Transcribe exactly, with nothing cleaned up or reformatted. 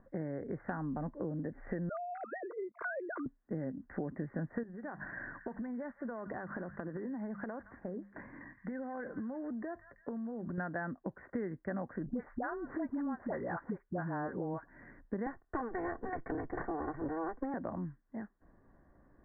eh, i samband och under tjugohundrafyra. Och min gäst idag är Charlotta Levin. Hej Charlotte. Hej. Du har modet och mognaden och styrkan och också distansen kan man säga. Att sitta här och berätta om det här mycket, mycket svåra som du har varit med om. Ja.